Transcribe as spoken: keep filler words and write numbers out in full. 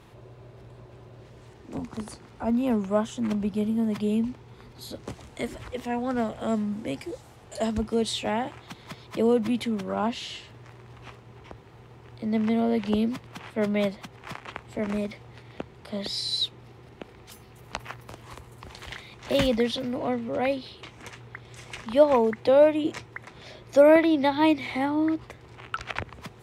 No, because I need a rush in the beginning of the game. So if if I want to um make have a good strat, it would be to rush in the middle of the game for mid, for mid, cause hey, there's an orb right here. Yo, thirty, thirty-nine health.